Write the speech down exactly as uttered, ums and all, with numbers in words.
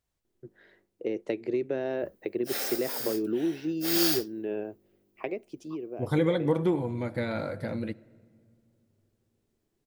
آآ تجربة تجربة سلاح بيولوجي وإن حاجات كتير بقى وخلي كده بالك فاهم؟ برضو هم ك... كأمريكا